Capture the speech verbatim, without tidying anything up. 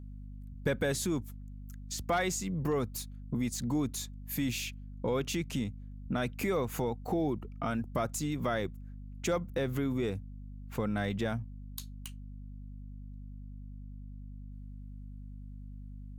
Pepper soup, spicy broth with goat, fish or chicken na cure for cold and party vibe. Chop everywhere for Naija.